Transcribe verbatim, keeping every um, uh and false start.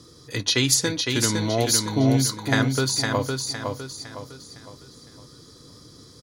adjacent, adjacent to the Moore School's campus, campus of, of, of